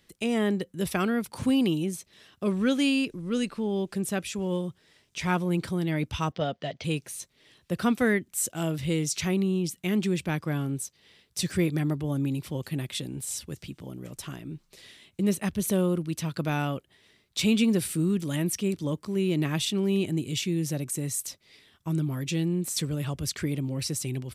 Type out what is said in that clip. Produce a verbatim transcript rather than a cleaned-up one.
and the founder of Queenies, a really, really cool conceptual traveling culinary pop-up that takes the comforts of his Chinese and Jewish backgrounds to create memorable and meaningful connections with people in real time. In this episode, we talk about changing the food landscape locally and nationally and the issues that exist on the margins to really help us create a more sustainable